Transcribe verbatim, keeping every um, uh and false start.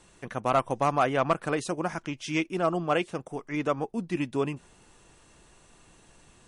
ka barack obama ayaa mar kale isaguna xaqiijiyey inaanu maraykanku ciidamo u diri doonin